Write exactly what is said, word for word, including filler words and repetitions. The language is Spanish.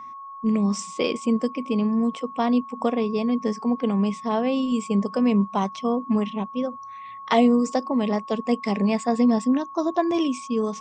No sé, siento que tiene mucho pan y poco relleno, entonces como que no me sabe y siento que me empacho muy rápido. A mí me gusta comer la torta de carne asada, se me hace una cosa tan deliciosa.